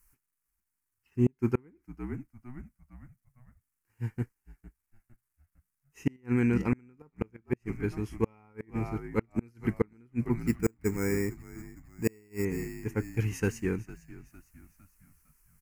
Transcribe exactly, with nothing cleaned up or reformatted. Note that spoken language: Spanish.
Sí, ¿tú también? ¿Tú también? ¿Tú también? ¿Tú también? ¿Tú también? Sí, al menos, al menos la profe pues, sí empezó suave, nos explicó, nos explicó al menos un poquito el tema de, de, de factorización.